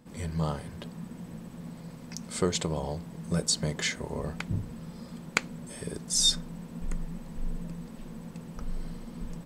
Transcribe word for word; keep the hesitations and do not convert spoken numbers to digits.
in mind. First of all, let's make sure it's